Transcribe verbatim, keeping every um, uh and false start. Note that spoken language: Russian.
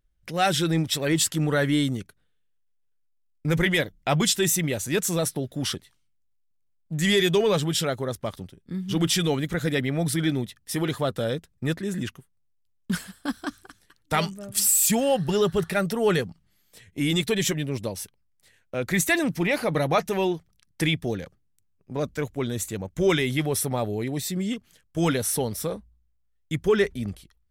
отлаженный человеческий муравейник. Например, обычная семья садится за стол кушать. Двери дома должны быть широко распахнуты, угу. чтобы чиновник, проходя мимо, мог заглянуть. Всего ли хватает? Нет ли излишков? Там все было под контролем, и никто ни в чем не нуждался. Крестьянин Пуреха обрабатывал три поля. Была трехпольная система. Поле его самого, его семьи, поле солнца и поле инки.